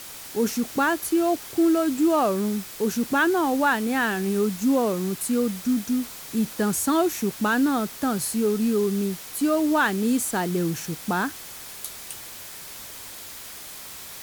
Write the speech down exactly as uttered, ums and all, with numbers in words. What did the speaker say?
Òṣùpá tí ó kún lójú ọ̀run. Òṣùpá náà wà ní àárín ojú ọ̀run tí ó dúdú. Ìtànṣán òṣùpá náà tàn sí orí omi tí ó wà ní ìsàlẹ̀ òṣùpá.